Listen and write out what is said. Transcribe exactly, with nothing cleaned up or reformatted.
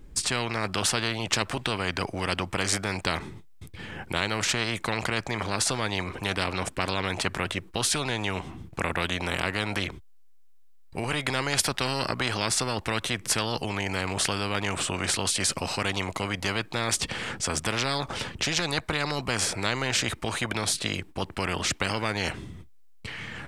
na dosadení Čaputovej do úradu prezidenta. Najnovšie i konkrétnym hlasovaním nedávno v parlamente proti posilneniu prorodinnej agendy. Uhrík namiesto toho, aby hlasoval proti celounijnému sledovaniu v súvislosti s ochorením covid devätnásť, sa zdržal, čiže nepriamo bez najmenších pochybností podporil špehovanie.